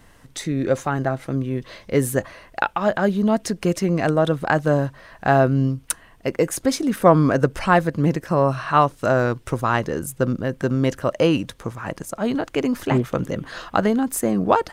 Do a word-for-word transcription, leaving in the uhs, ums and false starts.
to uh, find out from you is, uh, are, are you not getting a lot of other, um, especially from the private medical health uh, providers, the the medical aid providers, are you not getting flack mm. from them? Are they not saying, what?